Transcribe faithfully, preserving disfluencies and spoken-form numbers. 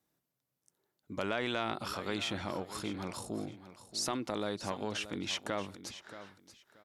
בלילה אחרי שהאורחים הלכו, שמת לה את הראש ונשכבת,